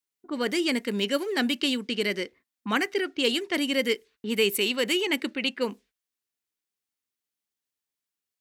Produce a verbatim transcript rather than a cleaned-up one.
உருவாக்குவது எனக்கு மிகவும் நம்பிக்கையூட்டுகிறது, மன திருப்தியையும் தருகிறது. இதை செய்வது எனக்கு பிடிக்கும்.